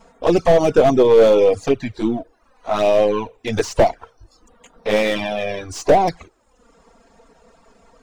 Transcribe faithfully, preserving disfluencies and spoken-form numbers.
All the parameters under uh, thirty-two are in the stack. And stack